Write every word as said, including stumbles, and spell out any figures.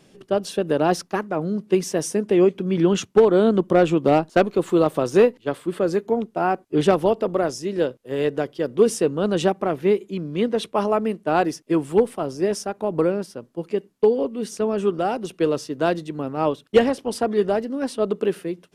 Deputados federais, cada um tem sessenta e oito milhões por ano para ajudar. Sabe o que eu fui lá fazer? Já fui fazer contato. Eu já volto a Brasília é, daqui a duas semanas já para ver emendas parlamentares. Eu vou fazer essa cobrança, porque todos são ajudados pela cidade de Manaus. E a responsabilidade não é só do prefeito.